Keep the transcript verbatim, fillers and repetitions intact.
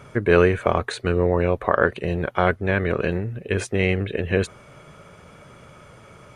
Billy Fox Memorial Park in Aughnamullen is named in his